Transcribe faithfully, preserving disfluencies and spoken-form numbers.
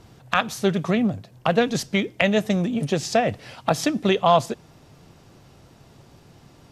Absolute agreement. I don't dispute anything that you've just said. I simply ask that